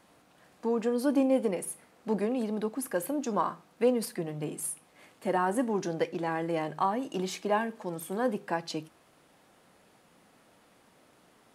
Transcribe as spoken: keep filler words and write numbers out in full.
Burcunuzu dinlediniz. Bugün yirmi dokuz Kasım Cuma, Venüs günündeyiz. Terazi burcunda ilerleyen ay ilişkiler konusuna dikkat çekti.